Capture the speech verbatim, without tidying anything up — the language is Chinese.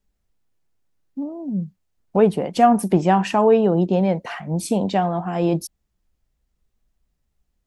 嗯，我也觉得这样子比较稍微有一点点弹性，这样的话也